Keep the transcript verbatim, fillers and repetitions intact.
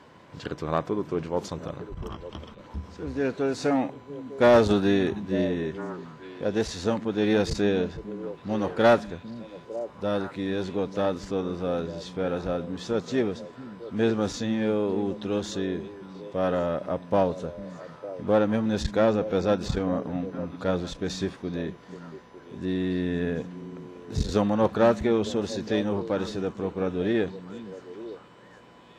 Diretor relator, doutor Edivaldo Santana. Senhores diretores, esse é um caso de, de a decisão poderia ser monocrática, dado que esgotadas todas as esferas administrativas. Mesmo assim, eu o trouxe para a pauta. Embora mesmo nesse caso, apesar de ser um, um, um caso específico de, de decisão monocrática, eu solicitei novo parecer da Procuradoria,